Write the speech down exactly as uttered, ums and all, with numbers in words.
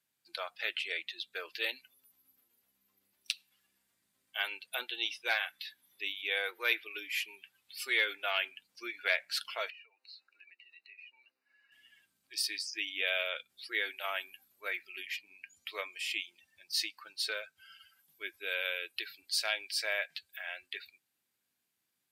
and arpeggiators built in, and underneath that the uh, Waveolution three oh nine Groovex Klaus-Schulze limited edition. This is the uh, three oh nine Waveolution drum machine and sequencer with a different sound set and different